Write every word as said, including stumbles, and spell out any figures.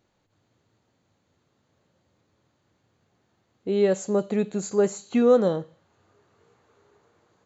я смотрю ты сластена